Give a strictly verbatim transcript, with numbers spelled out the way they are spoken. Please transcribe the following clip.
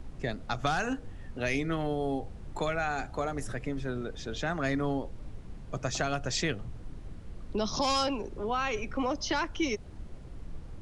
כן, אבל ראינו כל, ה, כל המשחקים של, של שם, ראינו אותה שרה את השיר. נכון, וואי, היא כמו צ'אקי.